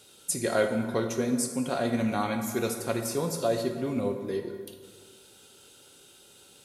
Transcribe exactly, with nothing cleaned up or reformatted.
Das einzige Album Coltranes unter eigenem Namen für das traditionsreiche Blue Note Label.